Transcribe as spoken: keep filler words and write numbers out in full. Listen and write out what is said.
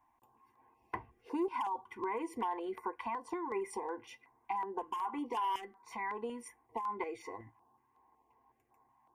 He helped raise money for cancer research and the Bobby Dodd Charities Foundation.